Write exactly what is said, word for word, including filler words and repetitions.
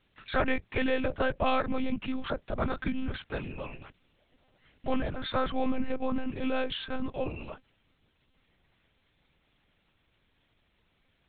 sadekeleillä tai paarmojen kiusattavana kynnyspellolla. Monena saa Suomen hevonen eläissään olla.